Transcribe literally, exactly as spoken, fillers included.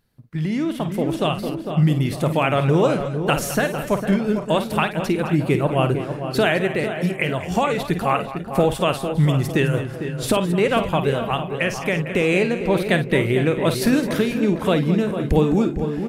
Blive som forsvarsminister, for er der noget, der sandt for dyden også trænger til at blive genoprettet, så er det da i allerhøjeste grad forsvarsministeriet, som netop har været ramt af skandale på skandale, og siden krigen i Ukraine brød ud,